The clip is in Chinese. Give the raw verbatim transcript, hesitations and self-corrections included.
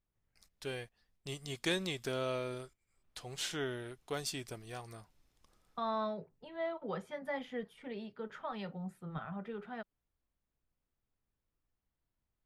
对，你，你跟你的同事关系怎么样呢？嗯，因为我现在是去了一个创业公司嘛，然后这个创业